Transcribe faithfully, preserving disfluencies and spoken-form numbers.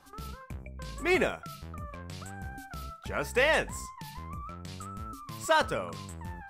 Mina. Just Dance. Sato.